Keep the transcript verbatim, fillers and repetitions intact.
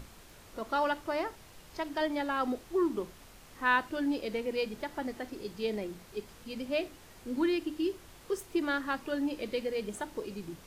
to Kaolack toya caggal ñalawma ɓulɗo ha tolni e degré ji capanɗe tati e jeenayi e kikiɗe he ngureki ki ustima ha tolni e degré ji sappo e ɗiɗi